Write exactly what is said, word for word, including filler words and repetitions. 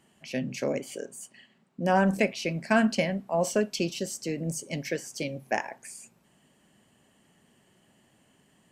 choices. Nonfiction content also teaches students interesting facts.